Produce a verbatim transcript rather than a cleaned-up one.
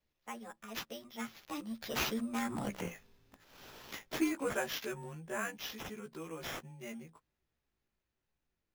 و یا از بین رفتن کسی نمرده. توی گذشته موندن چیزی رو درست نمی کن.